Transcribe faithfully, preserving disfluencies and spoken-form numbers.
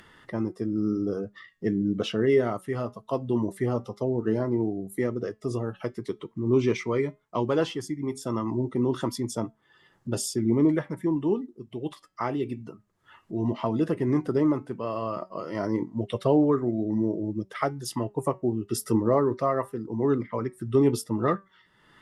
كانت البشرية فيها تقدم وفيها تطور يعني، وفيها بدأت تظهر حتة التكنولوجيا شوية، أو بلاش يا سيدي مئة سنة، ممكن نقول خمسين سنة. بس اليومين اللي احنا فيهم دول الضغوط عالية جدا، ومحاولتك ان انت دايما تبقى يعني متطور ومتحدث موقفك وباستمرار، وتعرف الامور اللي حواليك في الدنيا باستمرار،